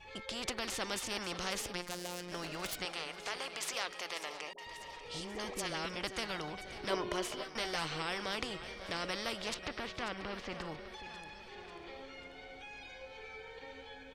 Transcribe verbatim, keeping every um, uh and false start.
ಈ ಕೀಟಗಳ ಸಮಸ್ಯೆ ನಿಭಾಯಿಸ್ಬೇಕಲ್ಲ ಅನ್ನೋ ಯೋಚನೆಗೆ ತಲೆ ಬಿಸಿ ಆಗ್ತಿದೆ ನಂಗೆ. ಹಿಂದೊಂದ್ಸಲ ಮಿಡತೆಗಳು ನಮ್ಮ ಫಸಲನ್ನೆಲ್ಲ ಹಾಳು ಮಾಡಿ ನಾವೆಲ್ಲ ಎಷ್ಟು ಕಷ್ಟ ಅನುಭವಿಸಿದ್ವು.